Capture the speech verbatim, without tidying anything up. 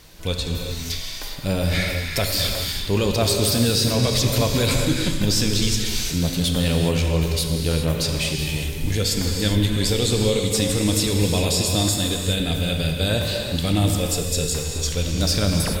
Plaču. Eh, tak touhle otázku jste mě zase naopak překvapil, musím říct. Nad tím jsme ani neuvažovali, to jsme udělali v rámci naší režie. Úžasný. Já vám děkuji za rozhovor. Více informací o Global Assistance najdete na w w w tečka dvanáct dvacet tečka cz. Naschledanou.